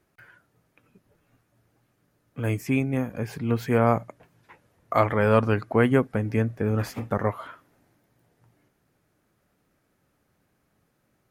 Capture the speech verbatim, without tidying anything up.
La insignia es lucida alrededor del cuello pendiente de una cinta roja.